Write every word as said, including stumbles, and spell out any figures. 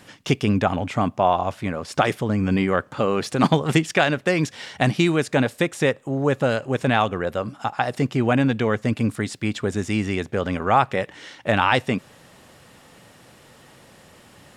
kicking Donald Trump off, you know, stifling the New York Post and all of these kind of things. And he was going to fix it with a with an algorithm. I think he went in the door thinking free speech was as easy as building a rocket. And I think